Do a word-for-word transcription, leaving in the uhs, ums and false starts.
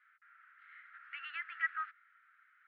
Tingginya tingkat kons...